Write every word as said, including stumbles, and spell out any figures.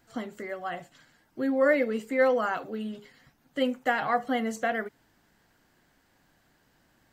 plan for your life. We worry, we fear a lot, we think that our plan is better.